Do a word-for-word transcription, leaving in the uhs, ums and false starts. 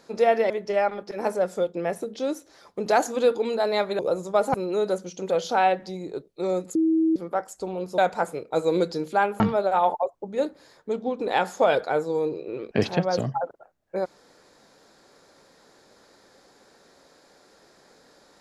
der, der, der mit den hasserfüllten Messages. Und das wiederum dann ja wieder, also sowas, ne, dass bestimmter Schall, die äh, Wachstum und so passen. Also mit den Pflanzen haben wir da auch ausprobiert, mit gutem Erfolg. Also Echt teilweise. So? Ja.